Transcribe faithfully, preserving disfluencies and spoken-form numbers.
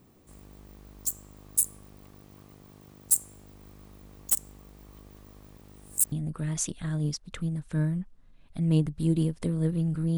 In the grassy alleys between the fern, and made the beauty of their living green